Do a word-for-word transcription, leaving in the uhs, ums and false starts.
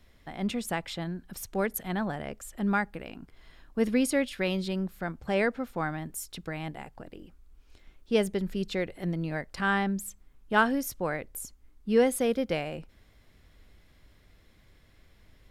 the intersection of sports analytics and marketing, with research ranging from player performance to brand equity. He has been featured in the New York Times, Yahoo Sports, U S A Today,